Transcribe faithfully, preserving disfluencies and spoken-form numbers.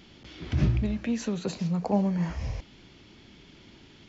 переписываться с незнакомыми